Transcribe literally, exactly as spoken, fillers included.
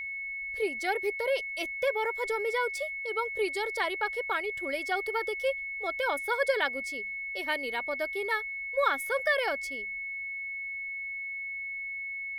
Freezer ଭିତରେ ଏତେ ବରଫ ଜମିଯାଉଛି ଏବଂ ଫ୍ରିଜର୍ ଚାରିପାଖେ ପାଣି ଠୁଳେଇ ଯାଉଥିବା ଦେଖି ମୋତେ ଅସହଜ ଲାଗୁଛି, ଏହା ନିରାପଦ କି ନା, ମୁଁ ଆଶଙ୍କାରେ ଅଛି।